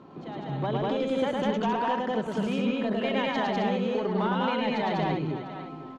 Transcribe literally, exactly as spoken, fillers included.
बल्कि सर झुकाकर तस्लीम कर लेना चाहिए और मान लेना चाहिए।